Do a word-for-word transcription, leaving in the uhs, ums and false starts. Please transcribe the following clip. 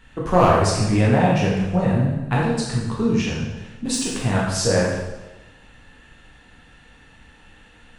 Surprise can be imagined when, at its conclusion, Mister Camp said,